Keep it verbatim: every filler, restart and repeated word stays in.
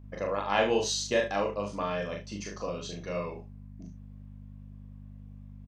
Like around, I will get out of my like teacher clothes and go